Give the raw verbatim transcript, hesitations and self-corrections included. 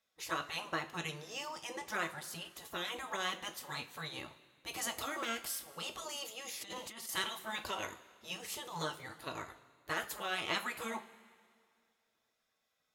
Shopping by putting you in the driver's seat to find a ride that's right for you. Because at CarMax, we believe you shouldn't just settle for a car. You should love your car. That's why every car...